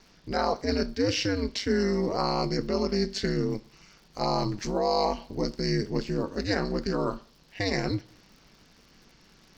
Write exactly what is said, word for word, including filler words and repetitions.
Now, in addition to uh, the ability to um, draw with the with your again with your hand,